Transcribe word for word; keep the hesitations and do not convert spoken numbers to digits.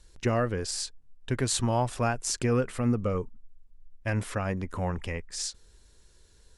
Jarvis took a small flat skillet from the boat and fried the corn cakes.